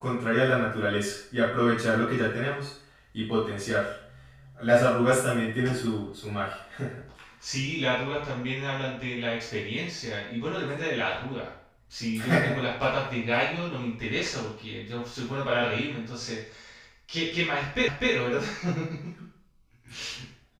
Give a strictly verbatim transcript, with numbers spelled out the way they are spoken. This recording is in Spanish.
contraria a la naturaleza y aprovechar lo que ya tenemos y potenciar. Las arrugas también tienen su, su magia. Sí, las arrugas también hablan de la experiencia y bueno, depende de la arruga. Si yo tengo las patas de gallo no me interesa porque yo soy bueno para reírme, entonces, ¿qué, qué más espero, espero, verdad?